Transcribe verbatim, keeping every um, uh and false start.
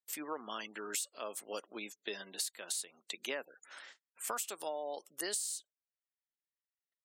few reminders of what we've been discussing together. First of all, this